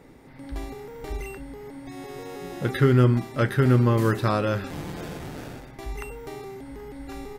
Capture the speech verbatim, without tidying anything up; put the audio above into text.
Akuna, Akuna Matata.